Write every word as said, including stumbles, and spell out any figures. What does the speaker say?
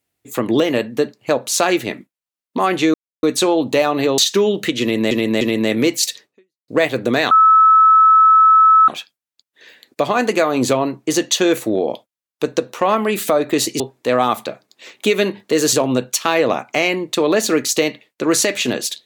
from Leonard that helped save him. Mind you, it's all downhill stool pigeon in their, in their, in their midst, ratted them out. Behind the goings-on is a turf war, but the primary focus is thereafter, given there's a on the tailor and, to a lesser extent, the receptionist,